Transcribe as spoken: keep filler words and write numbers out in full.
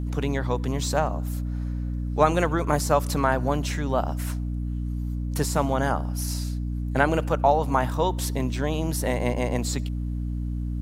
putting your hope in yourself. Well, I'm going to root myself to my one true love, to someone else. And I'm going to put all of my hopes and dreams and, and, and security